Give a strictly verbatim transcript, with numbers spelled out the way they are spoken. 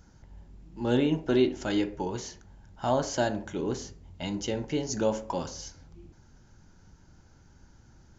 Marine Parade Fire Post How Sun Close and Champions Golf Course